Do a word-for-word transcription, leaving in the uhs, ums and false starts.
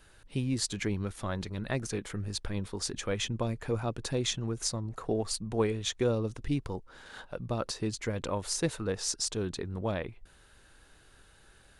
He used to dream of finding an exit from his painful situation by cohabitation with some coarse, boyish girl of the people, but his dread of syphilis stood in the way.